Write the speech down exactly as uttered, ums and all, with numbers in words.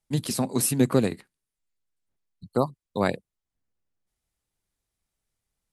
mais qui sont aussi mes collègues. D'accord? Ouais.